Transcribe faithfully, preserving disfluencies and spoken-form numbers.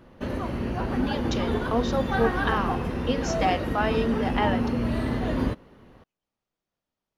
Newton also pulled out, instead buying the elevator.